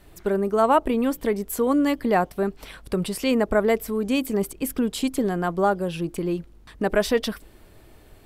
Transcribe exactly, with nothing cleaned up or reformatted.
Избранный глава принес традиционные клятвы, в том числе и направлять свою деятельность исключительно на благо жителей. На прошедших